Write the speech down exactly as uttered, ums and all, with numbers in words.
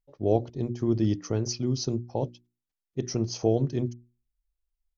walked into the translucent pot, it transformed into